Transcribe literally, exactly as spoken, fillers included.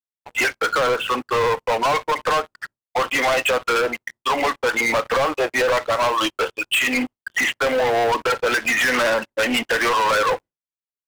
obiecte care sunt pe un alt contract. Vorbim aici de drumul perimetral, devierea canalului peste Cin, sistemul de televiziune în interiorul aeroportului.